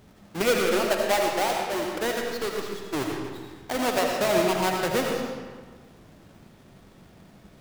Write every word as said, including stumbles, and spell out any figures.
melhorando a qualidade da entrega dos serviços públicos. A inovação é uma marca registrada